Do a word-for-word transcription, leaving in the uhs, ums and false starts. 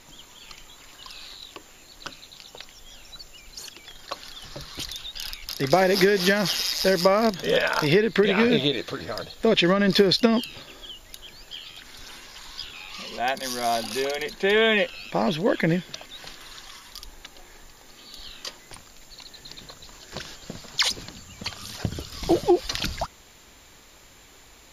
He bite it good, John? There, Bob? Yeah. He hit it pretty yeah, good? he hit it pretty hard. Thought you run into a stump. Lightning rod doing it, doing it. Bob's working him. Ooh, ooh.